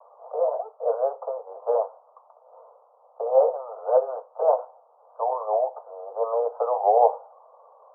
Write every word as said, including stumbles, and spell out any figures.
eventuelt se ender ute, så lot livet meg for å gå.